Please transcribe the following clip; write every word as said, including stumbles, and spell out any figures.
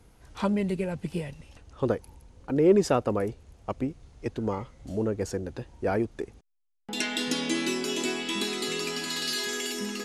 හම්බෙන්න කියලා අපි කියන්නේ. හොඳයි. අනේ නිසා තමයි අපි එතුමා මුණ ගැසෙන්නට යා යුත්තේ.